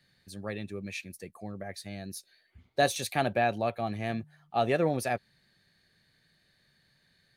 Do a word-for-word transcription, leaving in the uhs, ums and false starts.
and right into a Michigan State cornerback's hands. That's just kind of bad luck on him. Uh, the other one was